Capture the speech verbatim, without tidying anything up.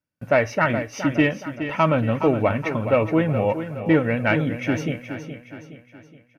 在下雨期间，他们能够完成的规模令人难以置信。